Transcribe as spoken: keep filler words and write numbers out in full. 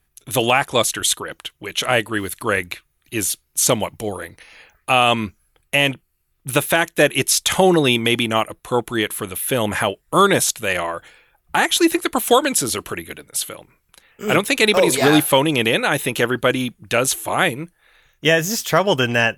the lackluster script, which I agree with Greg is somewhat boring, um, and the fact that it's tonally maybe not appropriate for the film, how earnest they are, I actually think the performances are pretty good in this film. Mm. I don't think anybody's oh, yeah. really phoning it in. I think everybody does fine. Yeah, it's just troubled in that